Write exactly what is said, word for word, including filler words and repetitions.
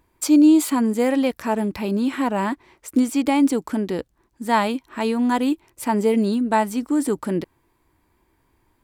चिनी सानजेर लेखारोंथायनि हारआ स्निजिदाइन जौखोन्दो, जाय हायुंआरि सानजेरनि बाजिगु जौखोन्दो।